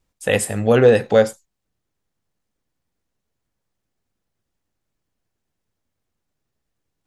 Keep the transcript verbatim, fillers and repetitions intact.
Se desenvuelve después.